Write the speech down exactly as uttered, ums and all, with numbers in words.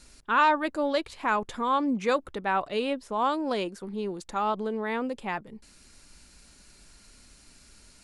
I recollect how Tom joked about Abe's long legs when he was toddling round the cabin.